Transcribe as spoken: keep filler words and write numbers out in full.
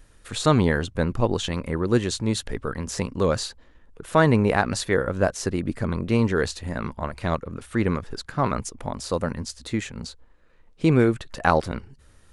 for some years been publishing a religious newspaper in Saint Louis, but finding the atmosphere of that city becoming dangerous to him on account of the freedom of his comments upon Southern institutions, he moved to Alton.